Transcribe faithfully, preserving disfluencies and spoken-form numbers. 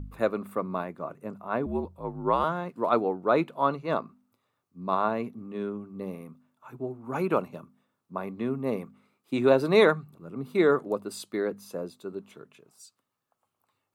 heaven from my God, and I will arise, I will write on him my new name. I will write on him my new name. He who has an ear, let him hear what the Spirit says to the churches.